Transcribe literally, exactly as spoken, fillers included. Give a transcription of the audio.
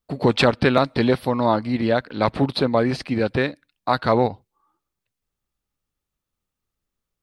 Lekuko txartela, telefono-agiriak lapurtzen badizkidate, akabo.